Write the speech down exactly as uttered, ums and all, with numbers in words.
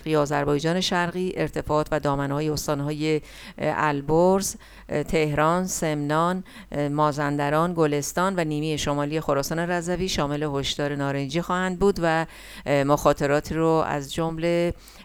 آذربایجان شرقی ارتفاعات و دامنه‌های استان‌های البرز، تهران، سمنان، مازندران، گلستان و نیمه شمالی خراسان رضوی شامل هشدار نارنجی خواهند بود و مخاطراتی رو از جمله